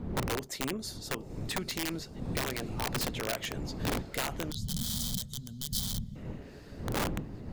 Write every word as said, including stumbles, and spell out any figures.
both teams, so two teams going in opposite directions. Gotham